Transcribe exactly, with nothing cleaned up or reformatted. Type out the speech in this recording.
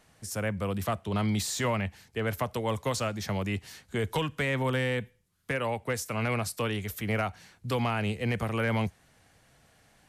sarebbero di fatto un'ammissione di aver fatto qualcosa, diciamo, di eh, colpevole, però questa non è una storia che finirà domani e ne parleremo ancora.